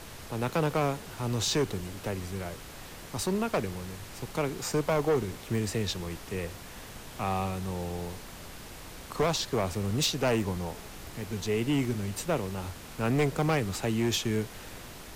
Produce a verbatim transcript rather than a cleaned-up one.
まあ、なかなかあのシュートに至りづらい、まあ、その中でもねそこからスーパーゴール決める選手もいて、あの詳しくはその西大吾の、えっと、J リーグのいつだろうな何年か前の最優秀